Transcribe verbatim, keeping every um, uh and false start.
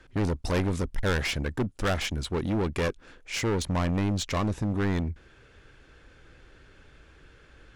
You're the plague of the parish, and a good thrashing is what you will get, sure as my name's Jonathan Green."